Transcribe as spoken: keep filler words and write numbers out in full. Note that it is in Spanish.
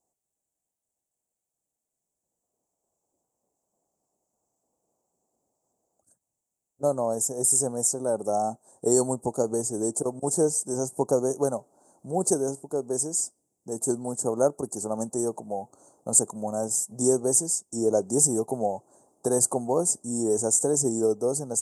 No, no, ese, ese semestre la verdad he ido muy pocas veces. De hecho, muchas de esas pocas veces, bueno, muchas de esas pocas veces, de hecho es mucho hablar porque solamente he ido como, no sé, como unas diez veces y de las diez he ido como tres con vos y de esas tres he ido dos en las